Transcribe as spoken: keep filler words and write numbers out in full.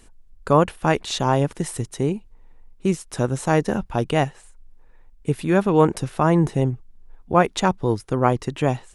God fights shy of the city. He's t'other side up, I guess. If you ever want to find him, Whitechapel's the right address.